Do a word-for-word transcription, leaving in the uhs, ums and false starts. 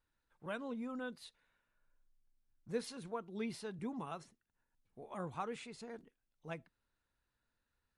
Rental units, this is what Lisa Dumas, or how does she say it? Like